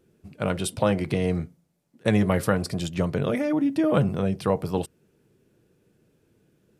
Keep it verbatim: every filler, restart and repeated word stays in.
and I'm just playing a game, any of my friends can just jump in like, hey, what are you doing? And they throw up his little